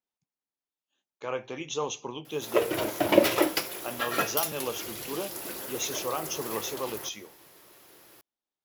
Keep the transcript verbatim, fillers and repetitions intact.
Caracteritza els productes de Fuchs analitzant-ne l'estructura i assessorant sobre la seva elecció.